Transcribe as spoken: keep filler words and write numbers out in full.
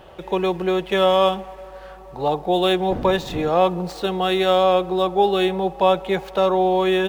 люблю Тя. Глагола ему «паси, агнцы моя», глагола ему «паки» второе,